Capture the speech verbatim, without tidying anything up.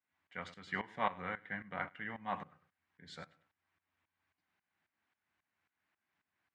just as your father came back to your mother, he said.